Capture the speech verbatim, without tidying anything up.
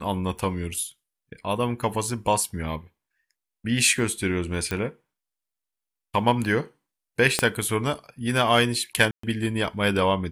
anlatamıyoruz. Adamın kafası basmıyor abi. Bir iş gösteriyoruz mesela. Tamam diyor. Beş dakika sonra yine aynı kendi bildiğini yapmaya devam ediyor.